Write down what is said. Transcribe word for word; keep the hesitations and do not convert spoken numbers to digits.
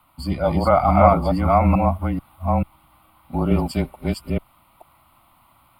abura amazi yo kunywa uretse kwesite